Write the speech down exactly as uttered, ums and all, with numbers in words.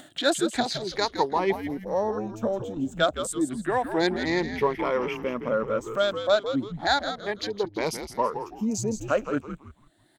Jesse Custom's got the life. We've already told you he's got the sweetest girlfriend and drunk Irish vampire best friend, but we haven't mentioned the best part. He's in tight with